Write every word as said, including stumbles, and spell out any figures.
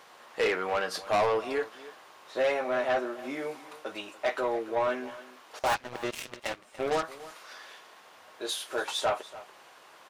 Hey everyone, it's Apollo here. Today I'm going to have the review of the Echo One Platinum Edition M four. This was purchased off